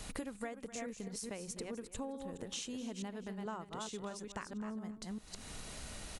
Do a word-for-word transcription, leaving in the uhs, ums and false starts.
She could have read the truth in his face. It would have told her that she had never been loved as she was at that moment.